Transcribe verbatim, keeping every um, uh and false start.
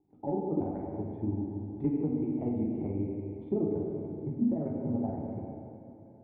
also attracted to differently educated children. Isn't there a similarity?